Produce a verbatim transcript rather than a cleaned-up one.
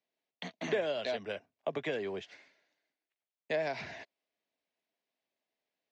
Det er ja. simpelthen. Og begavet jurist. Ja, ja.